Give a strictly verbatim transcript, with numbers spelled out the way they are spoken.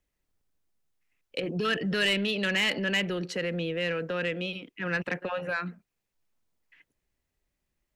E do, do re mi non è, non è dolce re mi, vero? Do re mi è un'altra cosa.